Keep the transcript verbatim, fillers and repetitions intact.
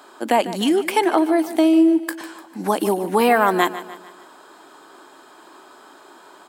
that you can overthink what you'll wear on that